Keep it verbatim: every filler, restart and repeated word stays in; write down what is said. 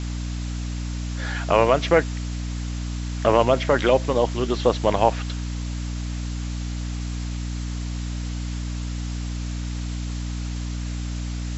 Aber manchmal, aber manchmal glaubt man auch nur das, was man hofft.